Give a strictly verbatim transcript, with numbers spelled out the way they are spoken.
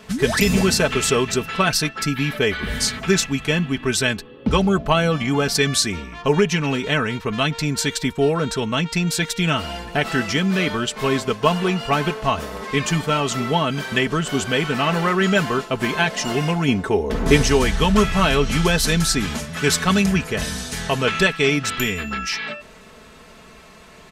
Continuous episodes of classic T V favorites. This weekend we present Gomer Pyle U S M C, originally airing from nineteen sixty-four until nineteen sixty-nine. Actor Jim Nabors plays the bumbling Private Pyle. In two thousand one, Nabors was made an honorary member of the actual Marine Corps. Enjoy Gomer Pyle U S M C this coming weekend on the Decades Binge.